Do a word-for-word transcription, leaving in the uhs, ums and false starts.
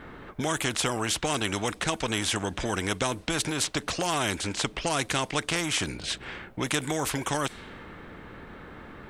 Markets are responding to what companies are reporting about business declines and supply complications. We get more from Carson.